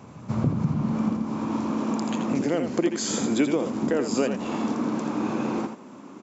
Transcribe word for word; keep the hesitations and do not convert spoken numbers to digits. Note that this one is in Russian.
гран-прикс дзюдо Казань.